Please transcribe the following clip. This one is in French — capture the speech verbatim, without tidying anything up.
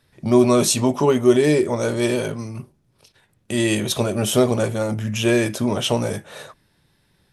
Mais on a aussi beaucoup rigolé. On avait euh, et parce qu'on a, je me souviens qu'on avait un budget et tout, machin. On avait-